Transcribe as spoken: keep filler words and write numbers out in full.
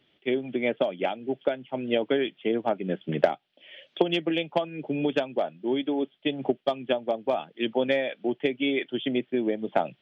대응 등에서 양국 간 협력을 재확인했습니다. 토니 블링컨 국무장관, 로이드 오스틴 국방장관과 일본의 모테기 도시미츠 외무상,